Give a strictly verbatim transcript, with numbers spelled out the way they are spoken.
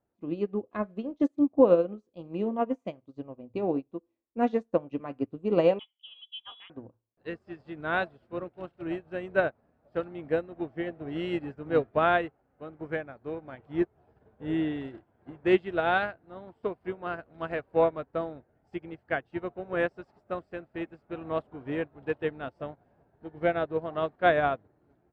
construído há vinte e cinco anos, em mil novecentos e noventa e oito, na gestão de Maguito Vilela. Esses ginásios foram construídos ainda, se eu não me engano, no governo do Íris, do meu pai, quando governador, Maguito, e, e desde lá não sofreu uma, uma reforma tão significativa como essas que estão sendo feitas pelo nosso governo, por determinação do governador Ronaldo Caiado.